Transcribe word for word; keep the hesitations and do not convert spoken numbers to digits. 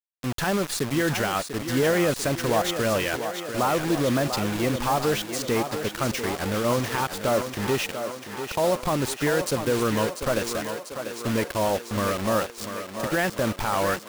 In time of severe drought, the area of Central Australia, loudly lamenting the impoverished state of the country and their own half-starved condition, call upon the spirits of their remote predecessors, whom they call Murra Murras, to grant them power